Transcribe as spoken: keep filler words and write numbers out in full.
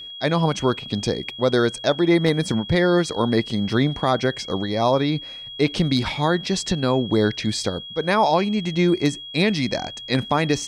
I know how much work it can take. Whether it's everyday maintenance and repairs or making dream projects a reality, it can be hard just to know where to start. But now all you need to do is Angie that and find a